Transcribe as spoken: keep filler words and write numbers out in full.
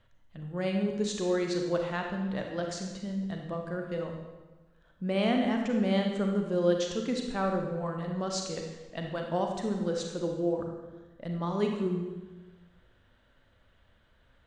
and rang with the stories of what happened at Lexington and Bunker Hill. Man after man from the village took his powder-horn and musket and went off to enlist for the war, and Molly grew